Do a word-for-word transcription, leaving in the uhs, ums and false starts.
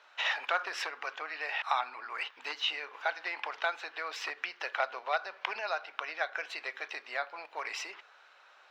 în toate sărbătorile anului. Deci, carte de importanță deosebită ca dovadă până la tipărirea cărții de către diaconul Coresi,